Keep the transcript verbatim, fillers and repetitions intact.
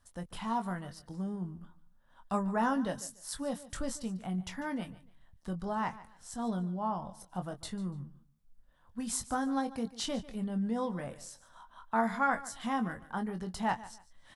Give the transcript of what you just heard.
the cavernous gloom. Around us, swift twisting and turning, the black, sullen walls of a tomb. We spun like a chip in a mill race, our hearts hammered under the test,